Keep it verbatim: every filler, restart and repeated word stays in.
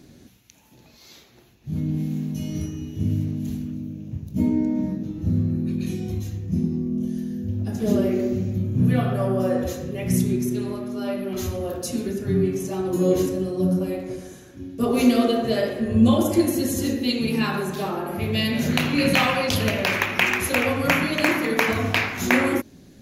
I feel like we don't know what next week's gonna look like. We don't know what two to three weeks down the road is gonna look like. But we know that the most consistent thing we have is God. Amen. He is always there. So when we're feeling fearful, when we're